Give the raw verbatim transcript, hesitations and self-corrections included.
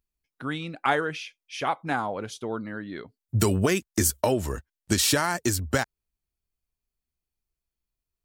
Green Irish. Shop now at a store near you. The wait is over. The Chi is back.